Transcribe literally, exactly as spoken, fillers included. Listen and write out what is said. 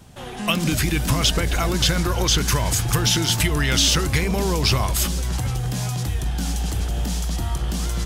Undefeated prospect Alexander Osetrov versus furious Sergey Morozov.